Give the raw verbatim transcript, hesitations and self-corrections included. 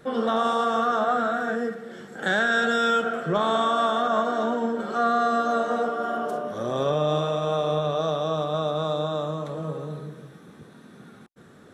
life and a crown